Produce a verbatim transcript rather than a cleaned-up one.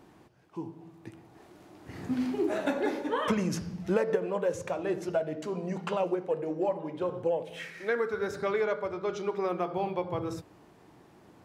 Who? Please, let them not escalate so that they throw nuclear weapon, the world will just bomb. Nemojte da eskalira pa da dođe nuklearna bomba pa da